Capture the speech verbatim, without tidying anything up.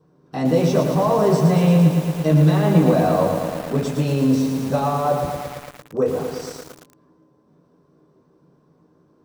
And they shall call his name Emmanuel, which means God with us.